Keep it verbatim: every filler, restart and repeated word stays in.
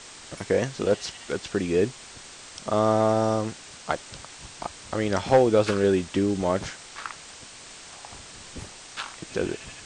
Okay, so that's that's pretty good. Um, I, I mean, a hoe doesn't really do much. It does it.